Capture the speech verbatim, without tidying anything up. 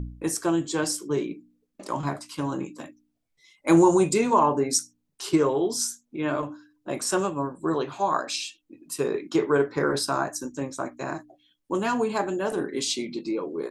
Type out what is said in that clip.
It's going to just leave. Don't have to kill anything. And when we do all these kills, you know, like some of them are really harsh to get rid of parasites and things like that. Well, now we have another issue to deal with.